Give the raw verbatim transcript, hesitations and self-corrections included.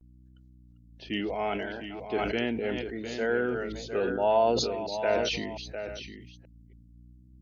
to honor, defend, and preserve the laws and statutes